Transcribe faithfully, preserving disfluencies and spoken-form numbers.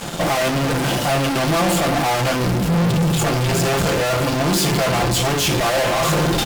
Ein, eine Nummer von einem von mir sehr verehrten Musiker namens Rutschi Bauer